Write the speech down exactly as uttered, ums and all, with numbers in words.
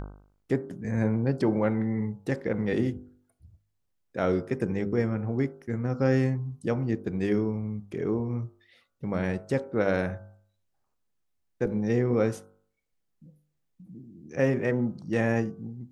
Cái nói chung anh chắc anh nghĩ ừ, cái tình yêu của em anh không biết nó có giống như tình yêu kiểu, nhưng mà chắc là tình yêu rồi em em và